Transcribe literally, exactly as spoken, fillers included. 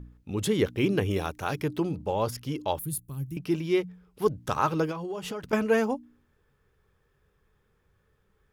مجھے یقین نہیں آتا کہ تم باس کی آفس پارٹی کے لیے وہ داغ لگا ہوا شرٹ پہن رہے ہو۔